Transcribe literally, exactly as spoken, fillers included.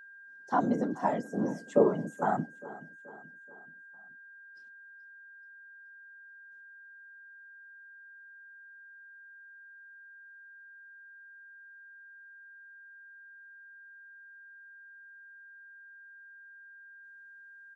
Tam bizim tersimiz çoğu insan.